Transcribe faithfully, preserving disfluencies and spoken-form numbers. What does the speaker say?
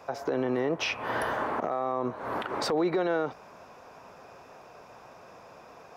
less than an inch. Um, so we're gonna